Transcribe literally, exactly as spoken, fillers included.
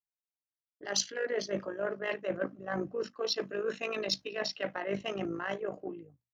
Las flores de color verde blancuzco se producen en espigas que aparecen en mayo-julio.